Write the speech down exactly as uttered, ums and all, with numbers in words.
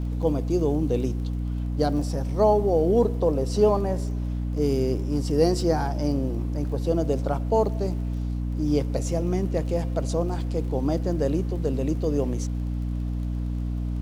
cometido un delito, llámese robo, hurto, lesiones, eh, incidencia en, en cuestiones del transporte, y especialmente aquellas personas que cometen delitos del delito de homicidio.